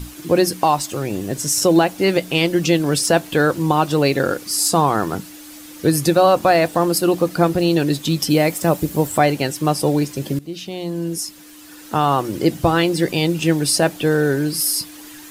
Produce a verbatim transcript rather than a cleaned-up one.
What is ostarine? It's a selective androgen receptor modulator, S A R M. It was developed by a pharmaceutical company known as G T X to help people fight against muscle wasting conditions. Um, it binds your androgen receptors.